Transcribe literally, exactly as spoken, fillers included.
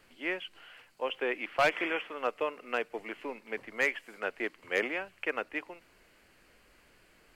υγείας, ώστε οι φάκελοι όσο δυνατόν να υποβληθούν με τη μέγιστη δυνατή επιμέλεια και να τύχουν